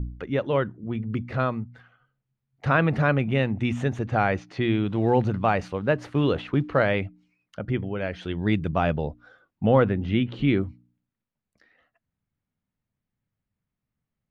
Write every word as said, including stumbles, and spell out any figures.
But yet, Lord, we become time and time again desensitized to the world's advice. Lord, that's foolish. We pray that people would actually read the Bible more than G Q